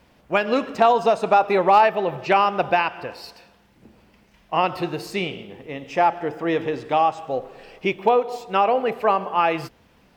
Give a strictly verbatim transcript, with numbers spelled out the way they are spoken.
When Luke tells us about the arrival of John the Baptist onto the scene in chapter three of his gospel, he quotes not only from Isaiah,